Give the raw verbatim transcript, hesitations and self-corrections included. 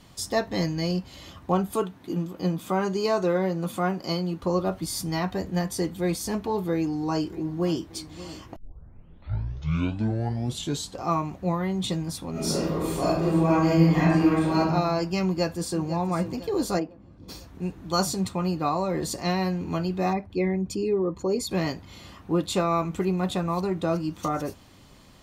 step in. They one foot in, in front of the other in the front, and you pull it up, you snap it, and that's it. Very simple, very lightweight. The other one was just um, orange, and this one's uh, again, we got this at Walmart. I think it was like less than twenty dollars, and money back guarantee or replacement, which um pretty much on all their doggy product